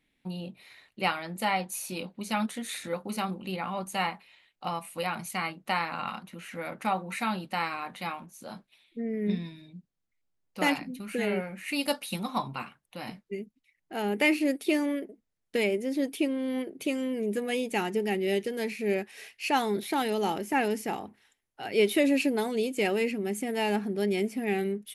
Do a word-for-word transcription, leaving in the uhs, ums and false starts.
你两人在一起互相支持、互相努力，然后再呃抚养下一代啊，就是照顾上一代啊，这样子。嗯，嗯，但是对，就对是是一个平衡吧。对，对，呃，但是听，对，就是听听你这么一讲，就感觉真的是上上有老下有小，呃，也确实是能理解为什么现在的很多年轻人